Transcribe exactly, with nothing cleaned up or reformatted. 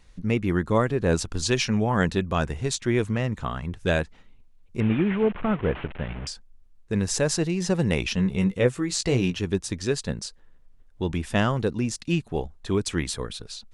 may be regarded as a position warranted by the history of mankind that, in the usual progress of things, the necessities of a nation in every stage of its existence will be found at least equal to its resources.